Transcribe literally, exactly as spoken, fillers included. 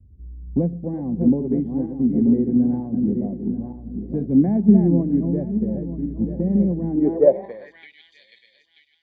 Les Brown, the motivational speaker, made an analogy about this. He says, imagine you're on your deathbed and standing around your deathbed